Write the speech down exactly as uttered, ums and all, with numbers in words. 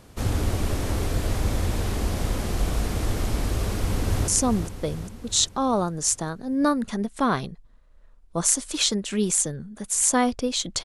Something which all understand and none can define was sufficient reason that society should